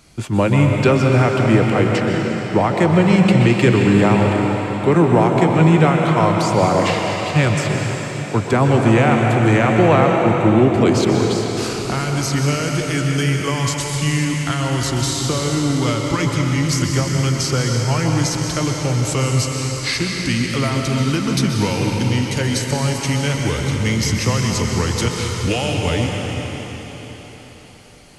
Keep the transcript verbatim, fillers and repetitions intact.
This money doesn't have to be a pipe dream. Rocket Money can make it a reality. Go to rocketmoney.com slash cancel or download the app from the Apple app or Google Play stores. And as you heard in the last few hours or so, uh, breaking news, the government saying high-risk telecom firms should be allowed a limited role in the U K's five G network. It means the Chinese operator, Huawei,